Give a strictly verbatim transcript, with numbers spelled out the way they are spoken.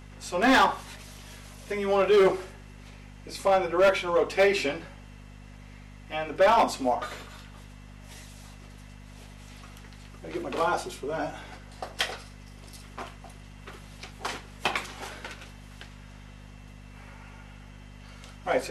So now, the thing you want to do is find the direction of rotation and the balance mark. I gotta get my glasses for that. All right. So